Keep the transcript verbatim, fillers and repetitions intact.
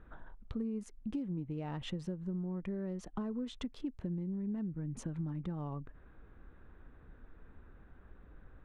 Please give me the ashes of the mortar, as I wish to keep them in remembrance of my dog."